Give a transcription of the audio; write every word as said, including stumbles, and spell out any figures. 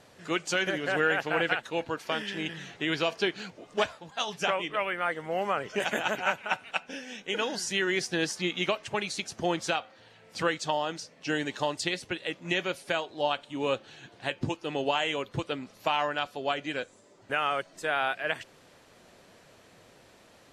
good too that he was wearing for whatever corporate function he, he was off to. Well, well done. Probably making more money. In all seriousness, you, you got twenty-six points up three times during the contest, but it never felt like you were had put them away or put them far enough away, did it? No, it, uh, it